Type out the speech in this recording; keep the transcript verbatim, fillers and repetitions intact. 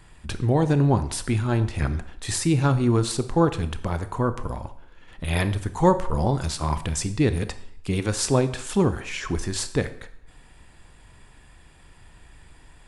more than once behind him to see how he was supported by the corporal, and the corporal, as oft as he did it, gave a slight flourish with his stick.